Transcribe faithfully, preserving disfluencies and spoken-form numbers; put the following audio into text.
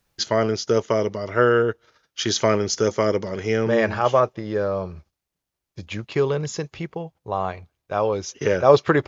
finding stuff out about her. She's finding stuff out about him. Man, how about the um, "Did you kill innocent people?" line? That was yeah. That was pretty